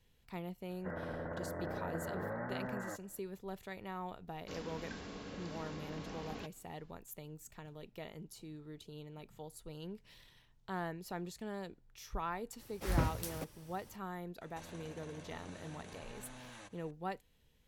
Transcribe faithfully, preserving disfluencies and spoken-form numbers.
kind of thing, just because of the inconsistency with Lyft right now, but it will get more manageable, like I said, once things kind of like get into routine and like full swing. Um, so I'm just going to try to figure out, you know, like what times are best for me to go to the gym and what days, you know, what